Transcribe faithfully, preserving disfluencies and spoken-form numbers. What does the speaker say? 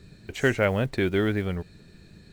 The church I went to, there was even